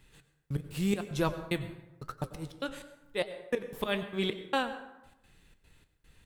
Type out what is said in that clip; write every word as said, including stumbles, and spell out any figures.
मिगी अज्ज अपने बैंक खाते च टैक्स रिफंड मिलेआ।